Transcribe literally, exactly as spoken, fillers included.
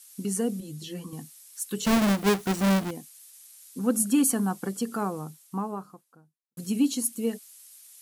Без обид, Женя. Стучал ногой по земле. Вот здесь она протекала, Малаховка. В девичестве